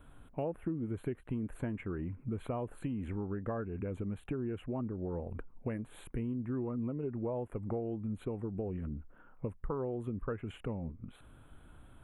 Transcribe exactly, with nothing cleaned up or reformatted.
All through the sixteenth century, the South Seas were regarded as a mysterious wonder-world, whence Spain drew unlimited wealth of gold and silver bullion, of pearls and precious stones.